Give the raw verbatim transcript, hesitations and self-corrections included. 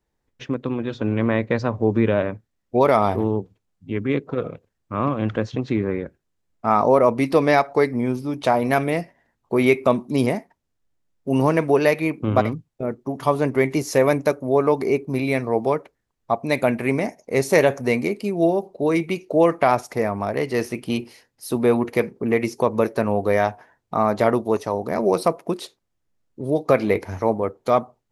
में तो मुझे सुनने में आया कि ऐसा हो भी रहा है। हो रहा है। तो ये भी एक, हाँ, इंटरेस्टिंग चीज़ है ये। हाँ, और अभी तो मैं आपको एक न्यूज़ दूँ, चाइना में कोई एक कंपनी है, उन्होंने बोला है कि by hmm. Two thousand twenty seven तक वो लोग एक मिलियन रोबोट अपने कंट्री में ऐसे रख देंगे कि वो कोई भी कोर टास्क है हमारे, जैसे कि सुबह उठ के लेडीज को बर्तन हो गया, अ, झाड़ू पोछा हो गया, वो सब कुछ वो कर लेगा रोबोट। तो आप